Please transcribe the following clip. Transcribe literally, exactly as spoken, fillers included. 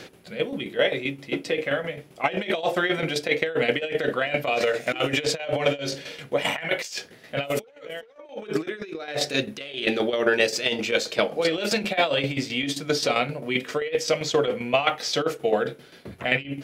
Snape will be great. He'd, he'd take care of me. I'd make all three of them just take care of me. I'd be like their grandfather, and I would just have one of those hammocks, and I would lay there. Would literally last a day in the wilderness and just kill him. Well, he lives in Cali. He's used to the sun. We'd create some sort of mock surfboard, and he